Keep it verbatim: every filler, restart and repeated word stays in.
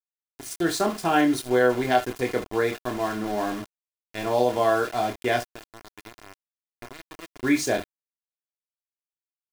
there's some times where we have to take a break from our norm, and all of our uh, guests reset.